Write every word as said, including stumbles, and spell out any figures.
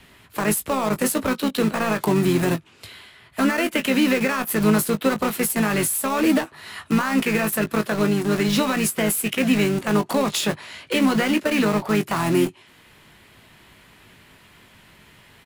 fare sport e soprattutto imparare a convivere. È una rete che vive grazie ad una struttura professionale solida, ma anche grazie al protagonismo dei giovani stessi che diventano coach e modelli per i loro coetanei.